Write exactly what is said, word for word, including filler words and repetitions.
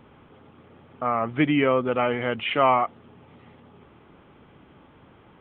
uh, video that I had shot